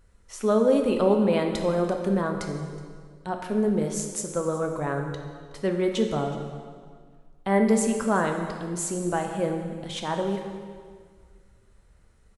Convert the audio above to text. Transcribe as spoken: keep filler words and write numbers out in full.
Slowly the old man toiled up the mountain, up from the mists of the lower ground to the ridge above, and as he climbed, unseen by him, a shadowy